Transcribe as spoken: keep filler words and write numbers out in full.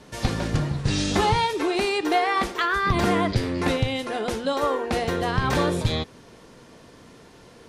When we met, I had been alone and I was